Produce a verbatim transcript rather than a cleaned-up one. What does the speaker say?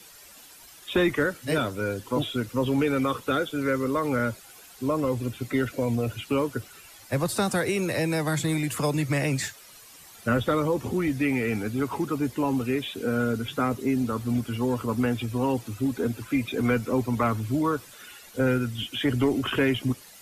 Zeker. Nee. Ja, we, ik, was, ik was om middernacht thuis, dus we hebben lang, uh, lang over het verkeersplan uh, gesproken. En wat staat daarin en uh, waar zijn jullie het vooral niet mee eens? Nou, er staan een hoop goede dingen in. Het is ook goed dat dit plan er is. Uh, er staat in dat we moeten zorgen dat mensen vooral te voet en te fiets en met openbaar vervoer uh, zich door Oegstgeest moeten